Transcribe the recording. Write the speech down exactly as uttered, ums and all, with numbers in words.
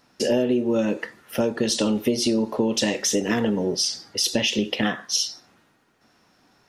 Early work focused on visual cortex in animals, especially cats.